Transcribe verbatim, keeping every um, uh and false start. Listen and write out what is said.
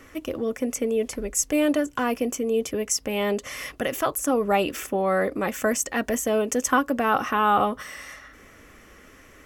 Like it will continue to expand as I continue to expand, but it felt so right for my first episode to talk about how